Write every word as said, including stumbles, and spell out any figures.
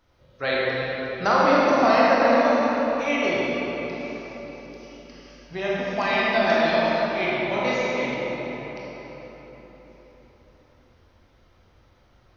Right. Now we have to find the value of A D. We have to find the value of A D. What is A D?